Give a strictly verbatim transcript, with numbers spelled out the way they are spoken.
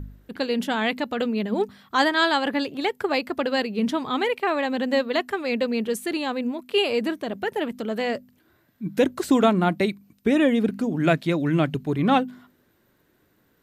என்று அழைக்கப்படும் எனவும் அதனால் அவர்கள் இலக்கு வைக்கப்படுவர் என்றும் அமெரிக்காவிடமிருந்து விலக்கம் வேண்டும் என்று சிரியாவின் முக்கிய எதிர்த்தரப்பு தெரிவித்துள்ளது. தெற்கு சூடான் நாட்டை பேரழிவிற்கு உள்ளாக்கிய உள்நாட்டுப் போரினால்